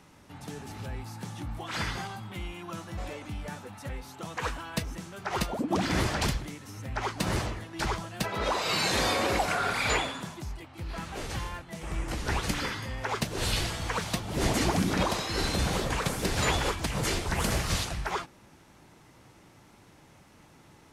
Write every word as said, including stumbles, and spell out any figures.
to this place. You wanna love me? Well then baby I have a taste. All the highs and the lows don't be the same. I really wanna know if you're sticking by my side, maybe we can do